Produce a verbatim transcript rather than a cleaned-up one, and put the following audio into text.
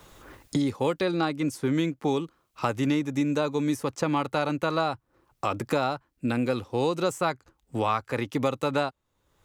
ಈ ಹೋಟೆಲ್ನಾಗಿನ್ swimming pool ಹದಿನೈದ್ ದಿನ್ದಾಗೊಮ್ಮಿ ಸ್ವಚ್ಛ ಮಾಡ್ತಾರಂತಲಾ ಅದ್ಕ ನಂಗಲ್ಲ್ ಹೋದ್ರ ಸಾಕ್ ವಾಕರಿಕಿ ಬರ್ತದ.